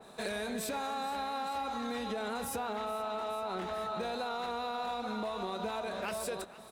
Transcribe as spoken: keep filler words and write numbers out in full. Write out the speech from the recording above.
امشب میگه حسن دلم با مادر دستت